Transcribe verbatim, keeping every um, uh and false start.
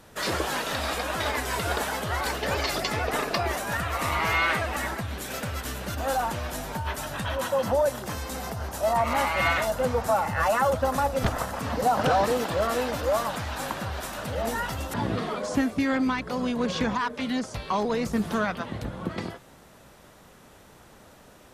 Untuk boy, eh máquina, eu lupa. Allá usa máquina. Cynthia and Michael, we wish you happiness always and forever.